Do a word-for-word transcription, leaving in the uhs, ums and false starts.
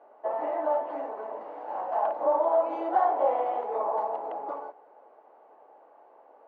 보기만 해요.